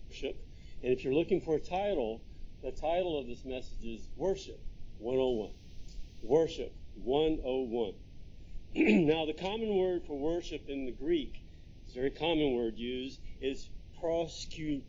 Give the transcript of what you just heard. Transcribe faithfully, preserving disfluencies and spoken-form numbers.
worship. And if you're looking for a title, the title of this message is Worship one oh one. Worship one oh one. Now, the common word for worship in the Greek, it's a very common word used, is proskuneo.